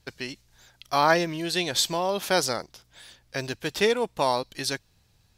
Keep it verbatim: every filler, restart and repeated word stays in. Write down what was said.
recipe, I am using a small pheasant, and the potato pulp is a